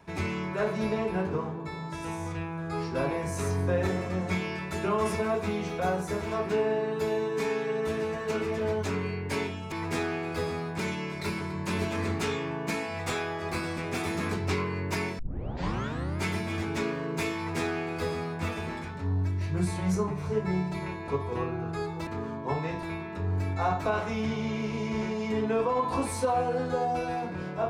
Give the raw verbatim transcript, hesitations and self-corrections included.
La vie mène à danse, je la laisse faire. Dans ma vie, je passe à travers. Je me suis entraîné, copole, en métro à Paris, le ventre seul, à